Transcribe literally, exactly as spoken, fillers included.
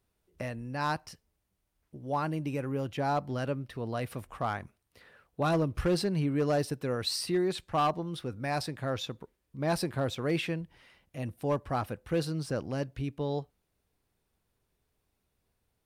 and not wanting to get a real job led him to a life of crime. While in prison, he realized that there are serious problems with mass, incarcer- mass incarceration and for-profit prisons that led people